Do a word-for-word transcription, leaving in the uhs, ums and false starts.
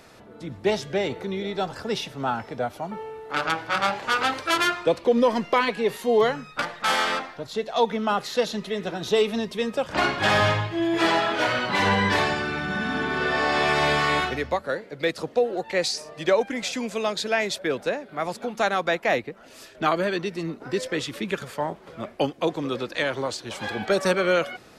Die Best B, kunnen jullie dan een glisje van maken daarvan? Dat komt nog een paar keer voor. Dat zit ook in maat zesentwintig en zevenentwintig. Meneer Bakker, het Metropoolorkest die de openingstune van Langs de Lijn speelt, hè? Maar wat komt daar nou bij kijken? Nou, we hebben dit in dit specifieke geval, om, ook omdat het erg lastig is van trompet, hebben we